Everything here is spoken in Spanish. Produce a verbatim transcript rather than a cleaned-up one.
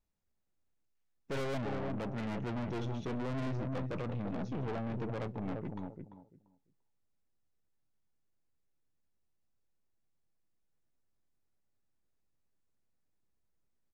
Pero bueno, la primera pregunta es: ¿usted lo necesita para el gimnasio o solamente para comer rico?